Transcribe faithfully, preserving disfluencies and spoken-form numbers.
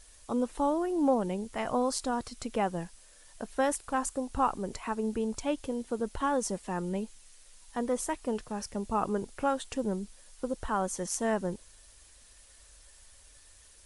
On the following morning they all started together, a first-class compartment having been taken for the Palliser family, and a second-class compartment close to them for the Palliser servant.